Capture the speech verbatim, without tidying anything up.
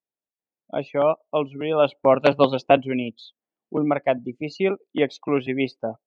Això els obrí les portes dels Estats Units, un mercat difícil i exclusivista.